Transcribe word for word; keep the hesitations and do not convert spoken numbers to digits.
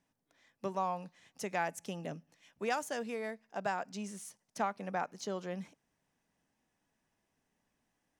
belong to God's kingdom. We also hear about Jesus talking about the children